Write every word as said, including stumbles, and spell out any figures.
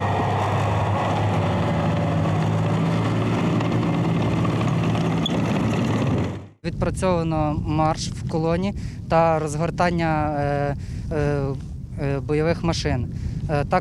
Відпрацьовано марш в колоні та розгортання бойових машин.